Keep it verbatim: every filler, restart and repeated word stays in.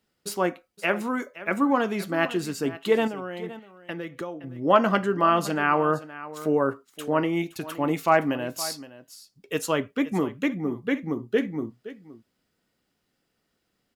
It's like every every one of these matches is they get in the ring and they go one hundred miles an hour for twenty to twenty-five minutes. It's like big move, big move, big move, big move, big move.